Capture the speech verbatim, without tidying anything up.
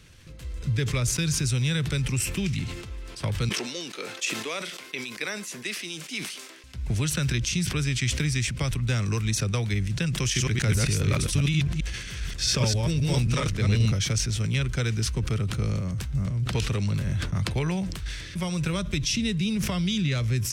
deplasări sezoniere pentru studii sau pentru muncă, ci doar emigranți definitivi, cu vârsta între cincisprezece și treizeci și patru de ani. Lor li se adaugă, evident, toți cei plecați la studii sau un contract de muncă așa sezonier care descoperă că pot rămâne acolo. V-am întrebat pe cine din familie aveți